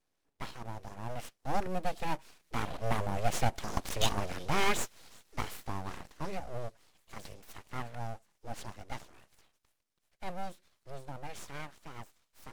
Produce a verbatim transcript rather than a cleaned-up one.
به هواداران فوتبال میده که در نمایش تئاتری آینده‌اش دستاوردهای او از این سفر را مشاهده خواهند. امروز روزنامه شرق که از